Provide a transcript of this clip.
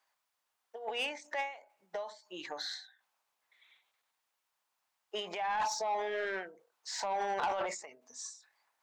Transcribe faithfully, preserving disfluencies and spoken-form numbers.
tuviste dos hijos y ya son, son adolescentes.